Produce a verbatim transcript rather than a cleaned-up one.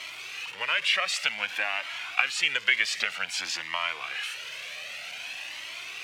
When I trust him with that, I've seen the biggest differences in my life.